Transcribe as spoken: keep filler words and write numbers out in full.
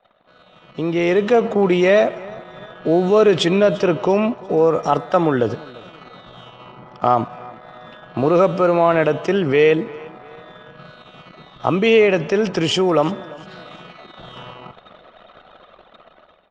இங்கே இருக்கக்கூடிய ஒவ்வொரு சின்னத்திற்கும் ஓர் அர்த்தம் உள்ளது. ஆம், முருகப்பெருமானிடத்தில் வேல், அம்பிகையிடத்தில் திரிசூலம்,